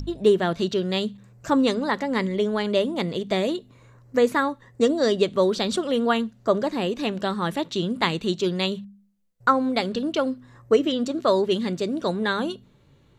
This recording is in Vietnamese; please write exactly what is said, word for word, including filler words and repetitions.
đi vào thị trường này, không những là các ngành liên quan đến ngành y tế. Về sau, những người dịch vụ sản xuất liên quan cũng có thể thêm cơ hội phát triển tại thị trường này. Ông Đặng Trấn Trung, Ủy viên Chính phủ Viện Hành Chính cũng nói,